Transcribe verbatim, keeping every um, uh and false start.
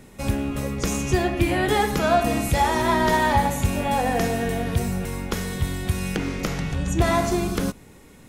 Just a beautiful disaster. It's magic.